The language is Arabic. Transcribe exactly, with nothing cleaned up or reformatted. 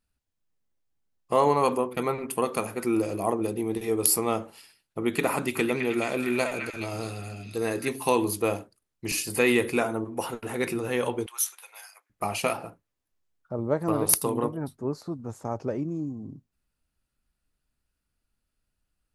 اه، وانا ب- كمان اتفرجت على الحاجات ال- العربي القديمه دي، بس انا قبل كده حد يكلمني، لا قال لي لا ده انا ده انا قديم خالص بقى، مش زيك. لا انا بحر الحاجات اللي هي ابيض واسود انا بعشقها. خلي بالك انا ليا في الابيض فاستغربت. واسود، بس هتلاقيني